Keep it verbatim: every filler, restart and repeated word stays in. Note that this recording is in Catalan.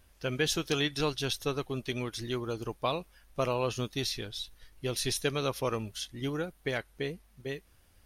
També s'utilitza el gestor de continguts lliure Drupal per a les notícies i el sistema de fòrums lliure P H P B.